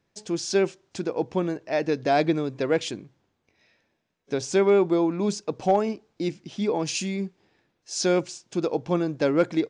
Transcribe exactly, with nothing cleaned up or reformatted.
to serve to the opponent at the diagonal direction. The server will lose a point if he or she serves to the opponent directly